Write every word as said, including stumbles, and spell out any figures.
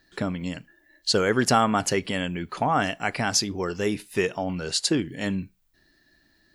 coming in. So every time I take in a new client, I kind of see where they fit on this too. And